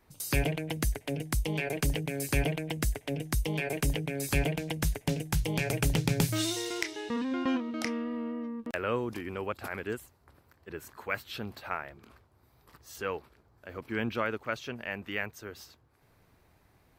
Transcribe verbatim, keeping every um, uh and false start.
Hello, do you know what time it is? It is question time. So, I hope you enjoy the question and the answers.